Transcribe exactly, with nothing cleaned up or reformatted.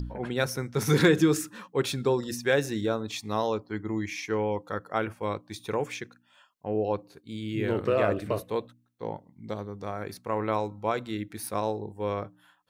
У меня с Intel зародились очень долгие связи, я начинал эту игру еще как альфа-тестировщик, вот, и ну, да, я альфа. один из тот, кто, да-да-да, исправлял баги и писал в